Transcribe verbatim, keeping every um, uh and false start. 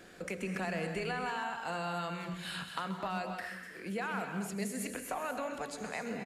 Marketing, kar je delala, um, ampak ja, mislim, jaz sem si predstavljala, da bom pač, ne vem,